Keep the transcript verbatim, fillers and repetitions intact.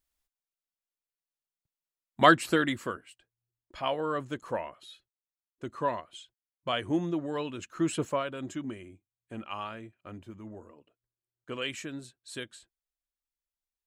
March thirty-first. Power of the Cross. The cross, by whom the world is crucified unto me, and I unto the world. Galatians six